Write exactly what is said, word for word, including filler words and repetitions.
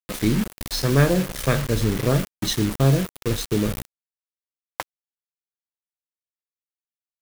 fill, sa mare fa deshonrar i son pare blasfemar.